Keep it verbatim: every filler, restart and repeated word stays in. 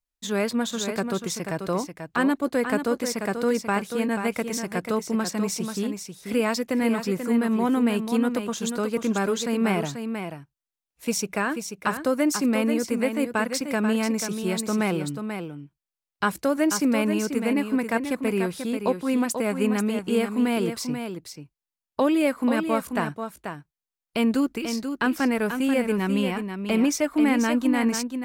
ζωές μας ως εκατό τοις εκατό, αν από το εκατό τοις εκατό υπάρχει ένα δέκα τοις εκατό που μας ανησυχεί, χρειάζεται να ενοχληθούμε μόνο με εκείνο το ποσοστό για την παρούσα ημέρα. Φυσικά, αυτό δεν σημαίνει ότι δεν θα υπάρξει καμία ανησυχία στο μέλλον. Αυτό δεν σημαίνει ότι δεν έχουμε κάποια περιοχή όπου είμαστε αδύναμοι ή έχουμε έλλειψη. Όλοι έχουμε από αυτά. Εν τούτοις, αν φανερωθεί η αδυναμία, εμείς έχουμε ανάγκη να ανησυχήσουμε